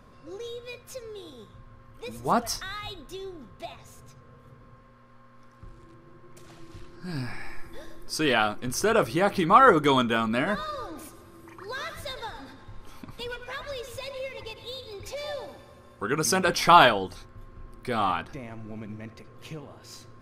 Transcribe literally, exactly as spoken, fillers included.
Leave it to me. This what? is what I do best. So yeah, instead of Hyakimaru going down there... Bones! Lots of them! They were probably sent here to get eaten too! We're gonna send a child. God. That damn woman meant to kill us.